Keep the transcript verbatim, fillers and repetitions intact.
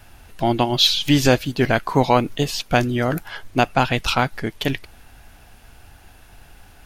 L'indépendance vis-à-vis de la couronne espagnole n'apparaîtra que quelques